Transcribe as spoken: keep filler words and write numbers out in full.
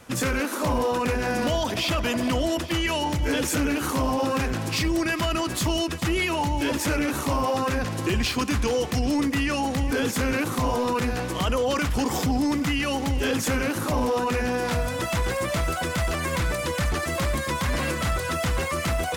ترخانه ماه شب نو بیا ترخانه جون منو تو بیا ترخانه دل شده داغون بیا ترخانه انار پرخون بیا ترخانه